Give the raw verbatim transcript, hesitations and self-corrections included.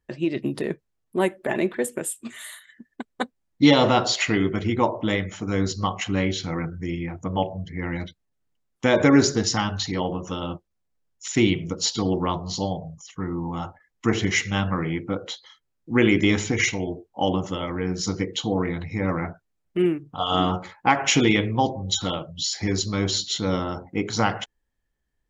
that he didn't do, like banning Christmas. Yeah, that's true, but he got blamed for those much later in the uh, the modern period. There, there is this anti-Oliver theme that still runs on through uh, British memory, but really the official Oliver is a Victorian hero. Mm. Uh, actually, in modern terms, his most uh, exact